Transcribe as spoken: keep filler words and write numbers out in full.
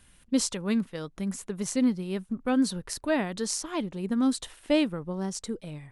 Mister Wingfield thinks the vicinity of Brunswick Square decidedly the most favourable as to air.